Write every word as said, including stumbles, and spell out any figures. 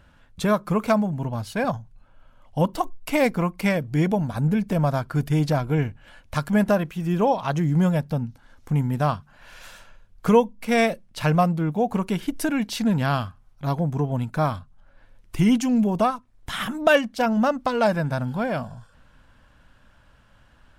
제가 그렇게 한번 물어봤어요. 어떻게 그렇게 매번 만들 때마다 그 대작을 다큐멘터리 피디로 아주 유명했던 분입니다. 그렇게 잘 만들고 그렇게 히트를 치느냐라고 물어보니까 대중보다 반 발짝만 빨라야 된다는 거예요.